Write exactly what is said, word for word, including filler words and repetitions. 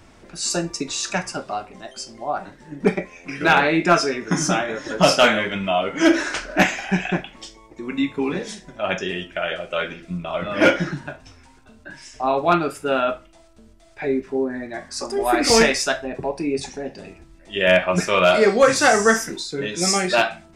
percentage scatterbug in X and Y? Cool. No, he doesn't even say it. I don't even know. What do you call it? I D E K, I don't even know. Oh. uh, one of the people in X and Y says I... that their body is ready. Yeah, I saw that. Yeah, what is that a reference to? It's that